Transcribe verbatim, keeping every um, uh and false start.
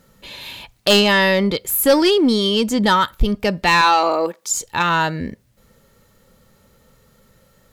And silly me did not think about um,